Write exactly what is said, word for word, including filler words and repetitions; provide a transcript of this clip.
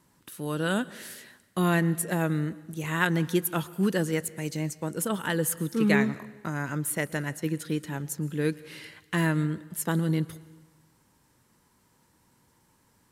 wurde. Und ähm, ja, und dann geht's auch gut. Also jetzt bei James Bond ist auch alles gut gegangen mhm. äh, am Set, dann als wir gedreht haben, zum Glück. Ähm, es war nur in den Pro-